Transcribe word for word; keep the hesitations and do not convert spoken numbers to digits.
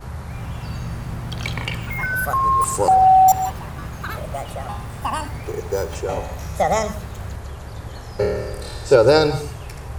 So then, so then